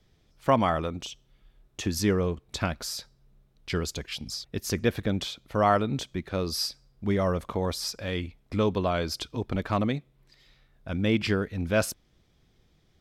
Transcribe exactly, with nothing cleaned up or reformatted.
from Ireland to zero tax jurisdictions. It's significant for Ireland because we are, of course, a globalized open economy, a major investment